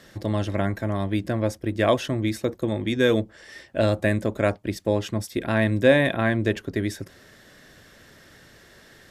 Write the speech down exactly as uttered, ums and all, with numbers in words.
Tomáš Vrankano a vítam vás pri ďalšom výsledkovom videu, tentokrát pri spoločnosti á em dé. á em déčko tie výsledky